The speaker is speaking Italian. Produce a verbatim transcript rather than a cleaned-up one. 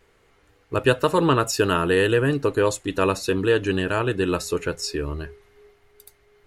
La piattaforma nazionale è l'evento che ospita l'assemblea generale dell'associazione.